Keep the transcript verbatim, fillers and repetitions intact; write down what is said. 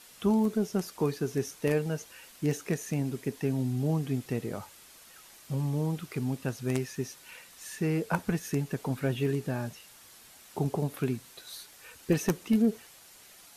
todas as coisas externas e esquecendo que tem um mundo interior. Um mundo que muitas vezes se apresenta com fragilidade, com conflitos, perceptível